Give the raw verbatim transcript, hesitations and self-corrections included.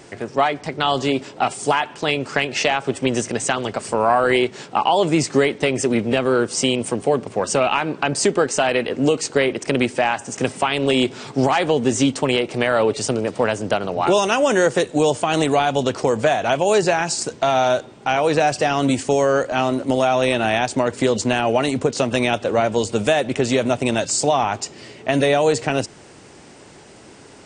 Ride technology, a flat plane crankshaft, which means it's going to sound like a Ferrari. Uh, all of these great things that we've never seen from Ford before. So I'm, I'm super excited. It looks great. It's going to be fast. It's going to finally rival the Z twenty-eight Camaro, which is something that Ford hasn't done in a while. Well, and I wonder if it will finally rival the Corvette. I've always asked, uh, I always asked Alan before, Alan Mulally, and I asked Mark Fields now, why don't you put something out that rivals the Vette because you have nothing in that slot? And they always kind of